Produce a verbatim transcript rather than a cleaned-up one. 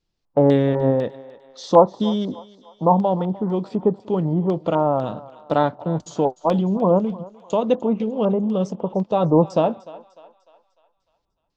É, só que normalmente o jogo fica disponível para para console um ano e só depois de um ano ele lança para computador, sabe?